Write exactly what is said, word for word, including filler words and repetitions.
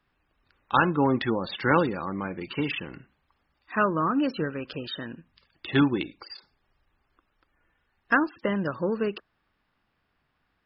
I'm going to Australia on my vacation. How long is your vacation? Two weeks. I'll spend the whole vacation.